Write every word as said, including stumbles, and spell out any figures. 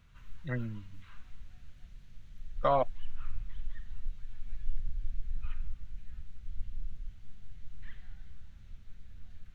อืมก็